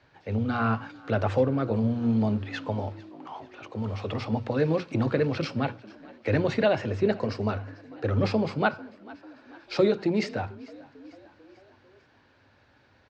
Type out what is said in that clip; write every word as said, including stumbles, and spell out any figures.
en una plataforma con un... Es como, no, es como nosotros somos Podemos y no queremos ser Sumar. Queremos ir a las elecciones con Sumar, pero no somos Sumar. ¿Soy optimista?